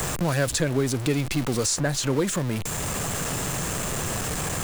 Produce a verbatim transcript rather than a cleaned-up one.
I have ten ways of getting people to snatch it away from me.